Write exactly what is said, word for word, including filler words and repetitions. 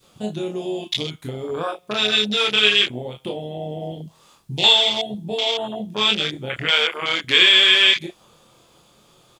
de l'autre que à peine les voit-on. Bon, bon, bon oeil, ma chère Guég.